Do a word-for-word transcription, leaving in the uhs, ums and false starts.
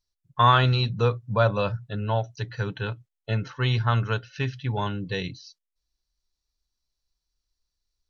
I need the weather in North Dakota in three hundred fifty-one days.